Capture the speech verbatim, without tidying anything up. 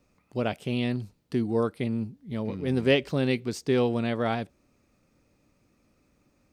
what I can through working, you know, mm. in the vet clinic, but still whenever I have